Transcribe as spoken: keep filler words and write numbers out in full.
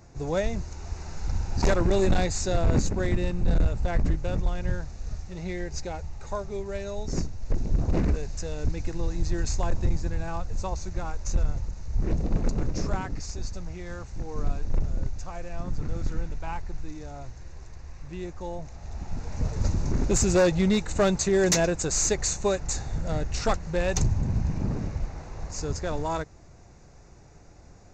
the way. It's got a really nice uh, sprayed in uh, factory bed liner in here. It's got cargo rails that uh, make it a little easier to slide things in and out. It's also got uh, a track system here for uh, uh, tie downs, and those are in the back of the uh, vehicle. This is a unique Frontier in that it's a six foot uh, truck bed, so it's got a lot of